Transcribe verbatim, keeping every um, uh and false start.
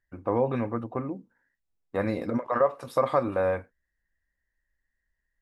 الطواجن وجوده كله. يعني لما جربت بصراحة ال-